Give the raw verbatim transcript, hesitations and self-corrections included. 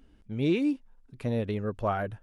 "Me?" the Canadian replied.